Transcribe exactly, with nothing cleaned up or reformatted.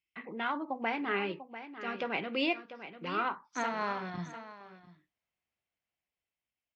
cũng nói với con bé này, cho cho mẹ nó biết. Đó, xong À. xong